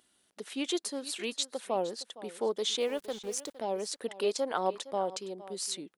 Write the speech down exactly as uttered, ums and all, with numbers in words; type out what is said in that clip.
The fugitives reached the forest before the sheriff and Mister Parris could get an armed party in pursuit.